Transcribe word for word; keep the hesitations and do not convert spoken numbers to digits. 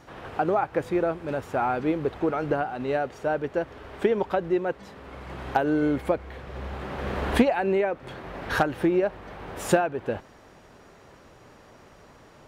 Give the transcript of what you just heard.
أنواع كثيرة من الثعابين بتكون عندها أنياب ثابتة في مقدمة الفك، في أنياب خلفية ثابتة